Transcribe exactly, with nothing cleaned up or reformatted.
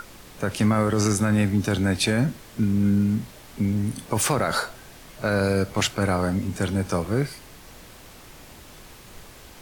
takie małe rozeznanie w internecie. Po forach poszperałem internetowych